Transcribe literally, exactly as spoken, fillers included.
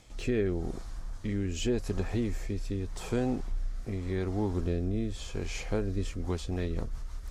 كاو يوجات الحيف في تيطفن غير وغلانيس شحال دي سكواسنايا